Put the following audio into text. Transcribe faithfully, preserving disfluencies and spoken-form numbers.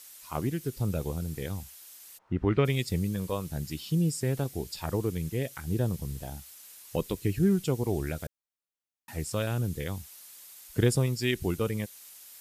바위를 뜻한다고 하는데요. 이 볼더링이 재밌는 건 단지 힘이 세다고 잘 오르는 게 아니라는 겁니다. 어떻게 효율적으로 올라갈지 잘 써야 하는데요. 그래서인지 볼더링에